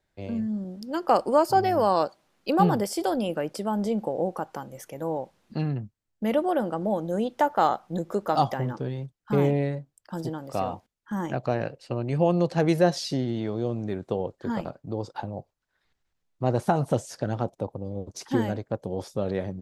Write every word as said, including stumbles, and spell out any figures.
うえん、なんかー、噂でうん、は今までうん、シドニーが一番人口多かったんですけど、うん。メルボルンがもう抜いたか抜くかあ、みたいな、本当に。へはい、え、感じそっなんですよ。か。はい。なんか、その日本の旅雑誌を読んでると、っていうはい。か、どう、あの、まださんさつしかなかったこの地球はい。の歩き方オーストラリア編